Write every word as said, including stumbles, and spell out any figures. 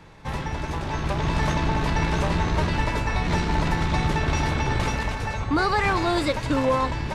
Move it or lose it, Tool.